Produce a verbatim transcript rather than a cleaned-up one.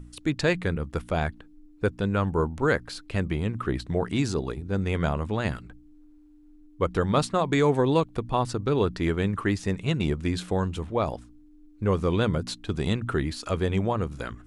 be taken of the fact that the number of bricks can be increased more easily than the amount of land. But there must not be overlooked the possibility of increase in any of these forms of wealth, nor the limits to the increase of any one of them.